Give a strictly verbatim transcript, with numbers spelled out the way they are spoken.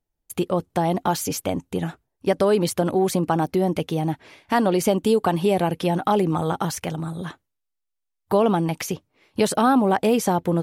ottaen assistenttina, ja toimiston uusimpana työntekijänä hän oli sen tiukan hierarkian alimmalla askelmalla. Kolmanneksi, jos aamulla ei saapunut